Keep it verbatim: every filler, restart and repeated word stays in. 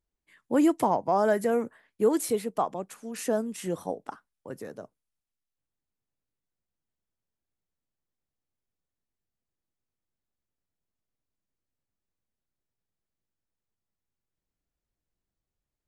我有宝宝了，就是尤其是宝宝出生之后吧，我觉得。